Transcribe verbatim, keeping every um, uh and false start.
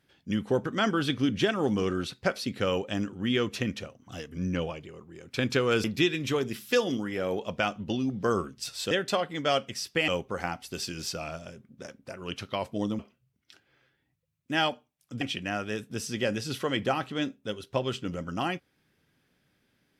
New corporate members include General Motors, PepsiCo, and Rio Tinto. I have no idea what Rio Tinto is. I did enjoy the film Rio about blue birds. So they're talking about expand. Oh, perhaps this is, uh, that, that really took off more than. Now, now, this is again, this is from a document that was published November ninth.